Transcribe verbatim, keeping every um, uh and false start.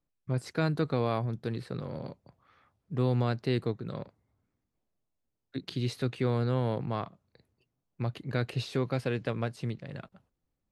バチカンとかは本当にその、ローマ帝国のキリスト教の、まあ、まあ、が結晶化された街みたいな。